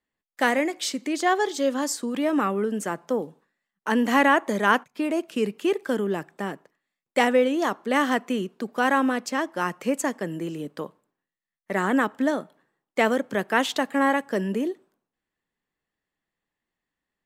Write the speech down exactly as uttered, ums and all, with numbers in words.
कारण क्षितिजावर जेव्हा सूर्य मावळून जातो, अंधारात रातकिडे किरकिर करू लागतात, त्यावेळी आपल्या हाती तुकारामाच्या गाथेचा कंदील येतो. रान आपलं, त्यावर प्रकाश टाकणारा कंदील